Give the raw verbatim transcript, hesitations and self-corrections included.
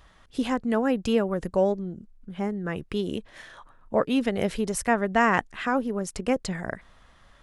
He had no idea where the golden hen might be, or even if he discovered that, how he was to get to her.